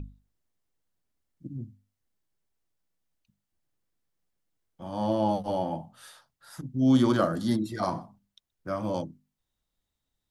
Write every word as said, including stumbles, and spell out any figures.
嗯，哦，似乎有点儿印象。然后